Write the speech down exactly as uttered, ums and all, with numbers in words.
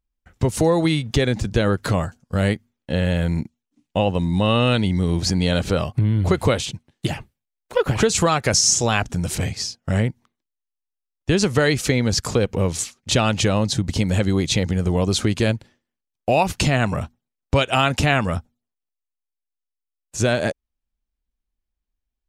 Before we get into Derek Carr, right, and all the money moves in the N F L, mm. quick question. Yeah. Quick question. Chris Rock got slapped in the face, right? There's a very famous clip of John Jones, who became the heavyweight champion of the world this weekend, off camera, but on camera. Does that